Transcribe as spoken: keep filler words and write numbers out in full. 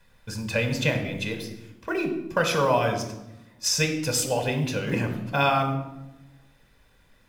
the St Teams Championships. Pretty pressurised seat to slot into. Yeah. Um,